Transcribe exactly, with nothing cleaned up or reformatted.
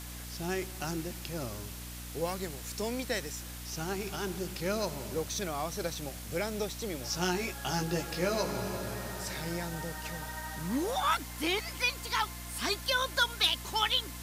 Sign and kill。お揚げも布団みたいです。Sign and kill。ろく種の合わせだしもブランド七味も。Sign and kill。サイアンドキョウ。もう全然違う。最強どん兵衛降臨。